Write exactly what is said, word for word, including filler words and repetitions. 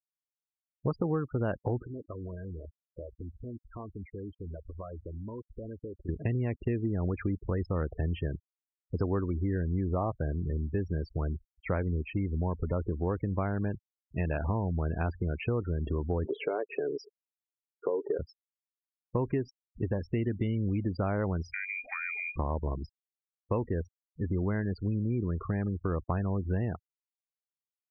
What's the word for that ultimate awareness, that intense concentration that provides the most benefit to any activity on which we place our attention? It's a word we hear and use often in business when striving to achieve a more productive work environment, and at home when asking our children to avoid distractions. Focus. Focus is that state of being we desire when solving problems. Focus is the awareness we need when cramming for a final exam.